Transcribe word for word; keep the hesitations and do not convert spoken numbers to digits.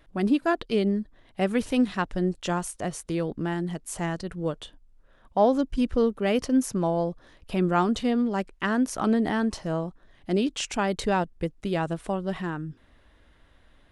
When he got in, everything happened just as the old man had said it would. All the people, great and small, came round him like ants on an ant-hill, and each tried to outbid the other for the ham.